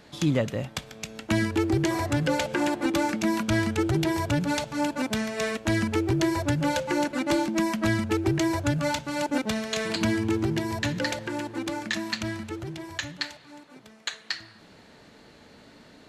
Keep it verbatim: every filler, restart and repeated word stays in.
Hilede.